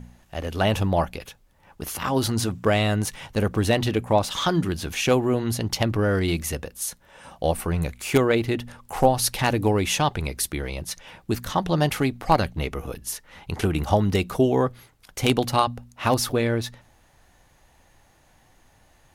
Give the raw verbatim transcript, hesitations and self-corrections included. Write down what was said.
at Atlanta Market, with thousands of brands that are presented across hundreds of showrooms and temporary exhibits, offering a curated, cross-category shopping experience with complementary product neighborhoods, including home decor, tabletop, housewares,